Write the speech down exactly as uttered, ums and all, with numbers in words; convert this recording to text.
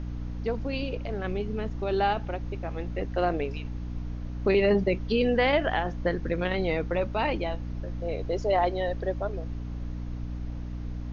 Yo fui en la misma escuela prácticamente toda mi vida. Fui desde kinder hasta el primer año de prepa y ya desde de ese año de prepa me